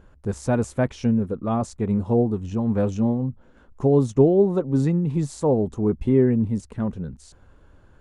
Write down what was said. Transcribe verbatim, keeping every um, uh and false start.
The satisfaction of at last getting hold of Jean Valjean caused all that was in his soul to appear in his countenance.